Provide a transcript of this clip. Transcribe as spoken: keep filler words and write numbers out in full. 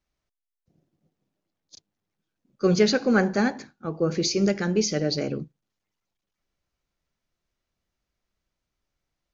Com ja s'ha comentat, el coeficient de canvi serà zero.